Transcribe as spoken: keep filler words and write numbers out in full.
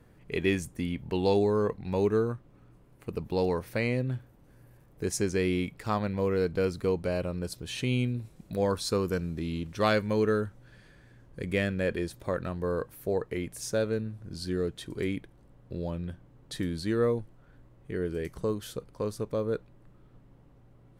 It is the blower motor for the blower fan. This is a common motor that does go bad on this machine, more so than the drive motor. Again, that is part number four eight seven zero two eight one two zero. Here is a close close up of it